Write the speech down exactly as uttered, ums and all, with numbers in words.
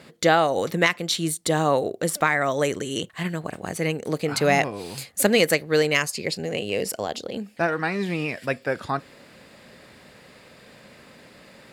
dough, the mac and cheese dough is viral lately. I don't know what it was. I didn't look into oh. it. Something that's like really nasty or something they use, allegedly. That reminds me, like the con-